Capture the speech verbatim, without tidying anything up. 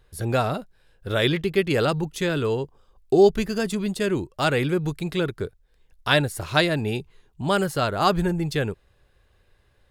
నిజంగా, రైలు టికెట్ ఎలా బుక్ చేయాలో ఓపికగా చూపించారు ఆ రైల్వే బుకింగ్ క్లర్క్. ఆయన సహాయాన్ని మనసారా అభినందించాను.